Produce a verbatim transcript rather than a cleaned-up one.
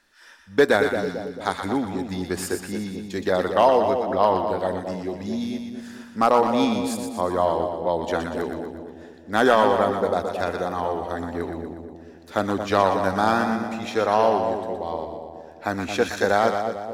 بدرید پهلوی دیو سپید، جگرگاه پولاد قندی و بید. مرا نیست پایاب با جنگ او، نیارم به بد کردن آهنگ او. تن و جان من پیش رای تو باد، همیشه خرد